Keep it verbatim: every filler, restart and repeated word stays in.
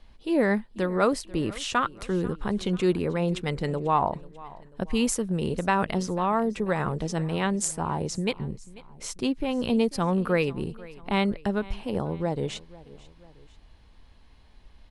Here, the roast beef shot through the Punch and Judy arrangement in the wall. A piece of meat about as large around as a man's size mitten, steeping in its own gravy, and of a pale reddish